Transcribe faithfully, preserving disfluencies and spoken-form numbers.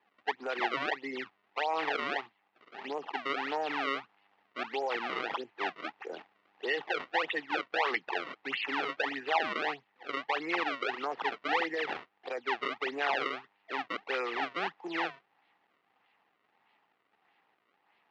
Popolaridade, honra, nosso nome e boa imagem pública. Esta força diabólica, instrumentalizada, companheiro das nossas colegas para desempenhar um papel ridículo